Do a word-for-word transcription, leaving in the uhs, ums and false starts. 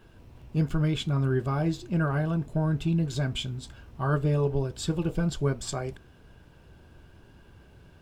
Information on the revised inter-island quarantine exemptions are available at Civil Defense website